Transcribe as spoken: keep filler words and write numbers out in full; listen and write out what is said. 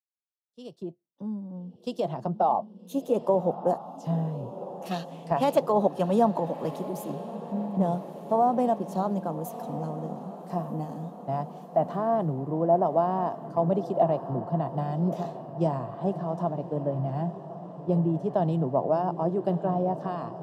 ขี้เกียจคิดขี้เกียจหาคำตอบขี้เกียจโกหกด้วยใช่ค่ะแค่จะโกหกยังไม่ยอมโกหกเลยคิดดูสิเนอะเพราะว่าไม่รับผิดชอบในความรู้สึกของเราเลยค่ะนะนะแต่ถ้าหนูรู้แล้วแหละว่าเขาไม่ได้คิดอะไรกับหนูขนาดนั้นอย่าให้เขาทำอะไรเกินเลยนะยังดีที่ตอนนี้หนูบอกว่าอ๋ออยู่กันไกลอะค่ะ